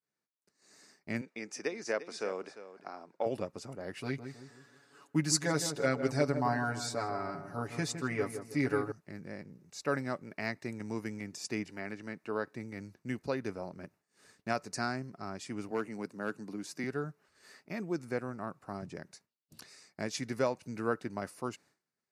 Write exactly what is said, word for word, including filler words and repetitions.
And in today's episode, um, old episode actually, we discussed uh, with Heather Myers uh, her history of theater and, and starting out in acting and moving into stage management, directing, and new play development. Now, at the time, uh, she was working with American Blues Theater and with Veteran Art Project. Uh, she developed and directed my first